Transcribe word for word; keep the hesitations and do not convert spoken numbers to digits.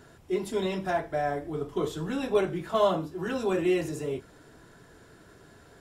into an impact bag with a push. So really what it becomes, really what it is, is a